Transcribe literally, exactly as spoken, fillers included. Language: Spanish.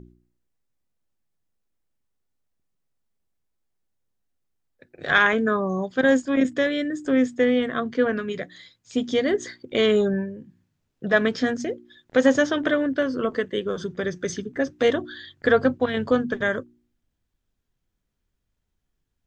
Ay, no, pero estuviste bien, estuviste bien. Aunque bueno, mira, si quieres, em, dame chance. Pues esas son preguntas, lo que te digo, súper específicas, pero creo que puedo encontrar